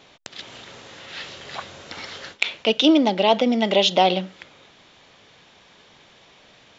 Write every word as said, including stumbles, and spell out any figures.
Какими наградами награждали?